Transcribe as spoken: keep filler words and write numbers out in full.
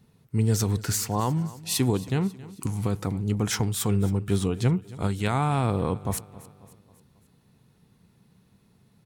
Меня зовут Ислам. Сегодня, в этом небольшом сольном эпизоде, я повторю